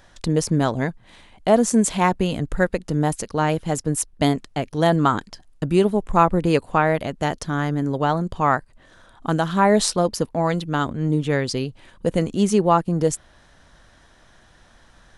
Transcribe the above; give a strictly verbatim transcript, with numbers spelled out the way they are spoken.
To Miss Miller, Edison's happy and perfect domestic life has been spent at Glenmont, a beautiful property acquired at that time in Llewellyn Park, on the higher slopes of Orange Mountain, New Jersey, within easy walking distance